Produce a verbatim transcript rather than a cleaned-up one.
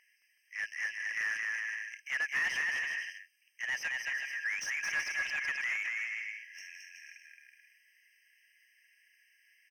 And, and, and, and imagine, and as a Bruce, even as a